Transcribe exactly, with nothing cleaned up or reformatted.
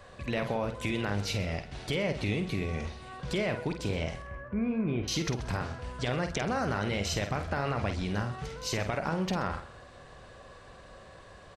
แล้วก็จือนางแฉแจ้ตื่นตื่นแจ้กูแจ้นี่นี่สิทุกทางอย่างนั้นจะน่าหนาเนี่ยเสียบัตรตั้งนาบยีนะเสียบัตรอังจ้า